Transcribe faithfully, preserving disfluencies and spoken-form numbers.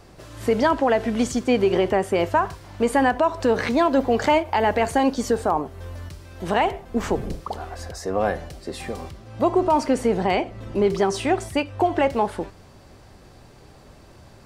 C'est bien pour la publicité des Greta C F A, mais ça n'apporte rien de concret à la personne qui se forme. Vrai ou faux? Ah, ça c'est vrai, c'est sûr. Beaucoup pensent que c'est vrai, mais bien sûr, c'est complètement faux.